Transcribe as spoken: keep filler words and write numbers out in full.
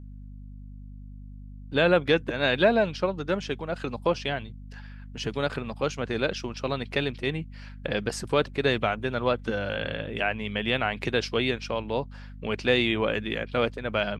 لا لا بجد، انا لا لا ان شاء الله ده مش هيكون اخر نقاش يعني. مش هيكون اخر نقاش، ما تقلقش، وان شاء الله نتكلم تاني. آه، بس في وقت كده يبقى عندنا الوقت آه، يعني مليان عن كده شويه ان شاء الله. وتلاقي وقت، يعني تلاقي وقتنا بقى